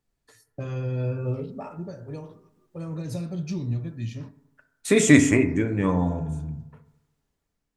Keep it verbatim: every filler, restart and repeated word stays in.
Eh, ma dipende, vogliamo, vogliamo organizzare per giugno, che dici? Sì, sì, sì, giugno.